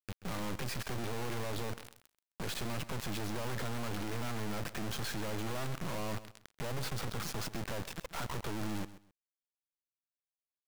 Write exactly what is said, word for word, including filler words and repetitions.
ty si vtedy hovorila, že ešte máš pocit, že zďaleka nemáš vyhraný nad tým, čo si zažila. Ja by som sa to chcel spýtať, ako to vidíš